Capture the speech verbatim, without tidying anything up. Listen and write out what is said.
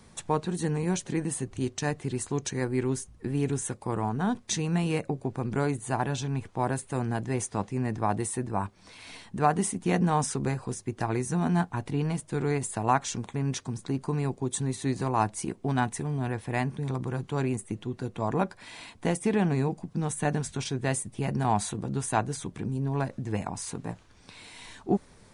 potvrđeno još trideset četiri slučaja virus, virusa korona, čime je ukupan broj zaraženih porastao na dvesta dvadeset dva. dvadeset jedna osoba je hospitalizovana, a trinaest je sa lakšom kliničkom slikom i u kućnoj su izolaciji. U nacionalnoj referentnoj laboratoriji instituta Torlak testirano je ukupno sedamsto šezdeset jedna osoba. Do sada su preminule dve osobe. U